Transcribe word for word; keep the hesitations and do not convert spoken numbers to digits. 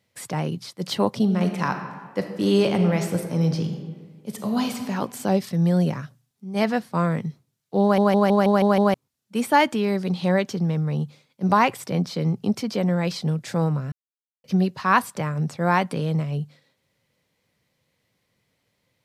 stage, the chalky makeup, the fear and restless energy. It's always felt so familiar, never foreign. Always, always, always, always. This idea of inherited memory and by extension intergenerational trauma can be passed down through our D N A